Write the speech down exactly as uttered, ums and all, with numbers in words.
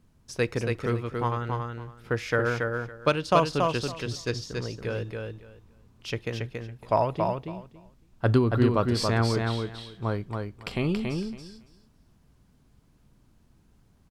they could they improve, could improve upon, upon for sure. For sure. But it's but also, it's also just consistently, consistently good, good chicken, chicken quality. quality. I do agree, I do about, agree the about the sandwich, like like canes. canes?